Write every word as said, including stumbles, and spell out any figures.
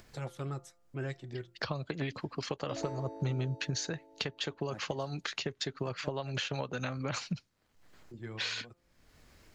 Fotoğraflarını at. Merak ediyorum. Kanka ilkokul fotoğraflarını atmayı mümkünse. Kepçe kulak falan, kepçe kulak falanmışım o dönem ben. Yo.